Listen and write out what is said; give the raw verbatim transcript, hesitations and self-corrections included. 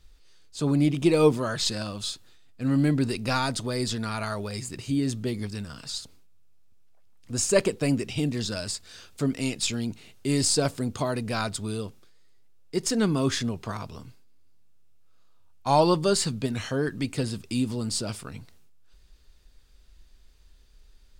So we need to get over ourselves and remember that God's ways are not our ways, that he is bigger than us. The second thing that hinders us from answering is suffering part of God's will. It's an emotional problem. All of us have been hurt because of evil and suffering.